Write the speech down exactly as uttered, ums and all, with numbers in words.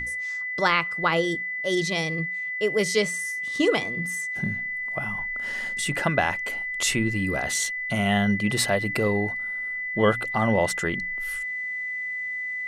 Black, white, Asian. It was just humans. Hmm. Wow. So you come back to the U S and you decide to go work on Wall Street.